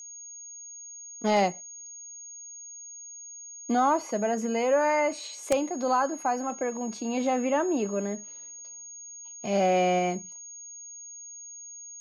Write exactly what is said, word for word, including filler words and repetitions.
É. Nossa, brasileiro é senta do lado, faz uma perguntinha e já vira amigo, né? É,